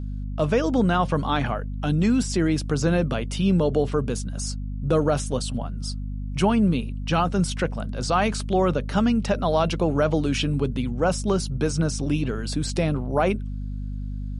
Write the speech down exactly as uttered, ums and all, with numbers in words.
Available now from iHeart, a new series presented by T-Mobile for Business, The Restless Ones. Join me, Jonathan Strickland, as I explore the coming technological revolution with the restless business leaders who stand right